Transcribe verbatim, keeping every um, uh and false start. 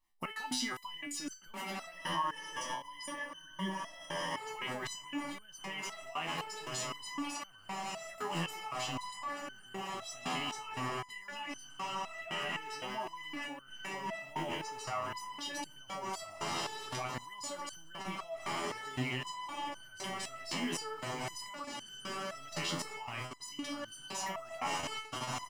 When it comes to your finances, GoFund Credit Card is always there for you. twenty-four seven U S-based live customer service from Discover, everyone has the option to talk to your person anytime, day or night. Yep, there's no more waiting for normal business hours just to get a hold of someone. We're talking real service from real people, whatever you need it. Customer service you deserve with Discover. Limitations apply. See terms at discover dot com.